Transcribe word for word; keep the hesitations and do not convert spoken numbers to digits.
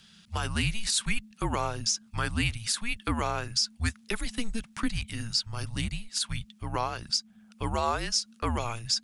My lady sweet, arise, my lady sweet, arise, with everything that pretty is, my lady sweet, arise. Arise, arise,